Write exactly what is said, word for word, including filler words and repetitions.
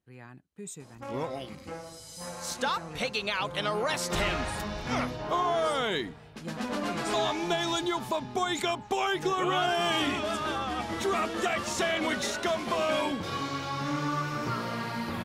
Stop pigging out and arrest him! Hey! I'm nailing you for burger burglary! Drop that sandwich, scumbo!